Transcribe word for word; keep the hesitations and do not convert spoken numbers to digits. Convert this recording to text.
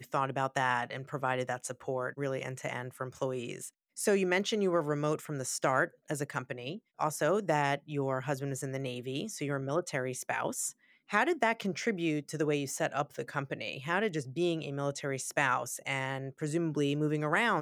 thought about that and provided that support really end to end for employees. So you mentioned you were remote from the start as a company. Also that your husband was in the Navy, so you're a military spouse. How did that contribute to the way you set up the company? How did just being a military spouse and presumably moving around